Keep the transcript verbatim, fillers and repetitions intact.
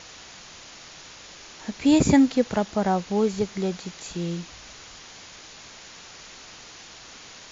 песенки про паровозик для детей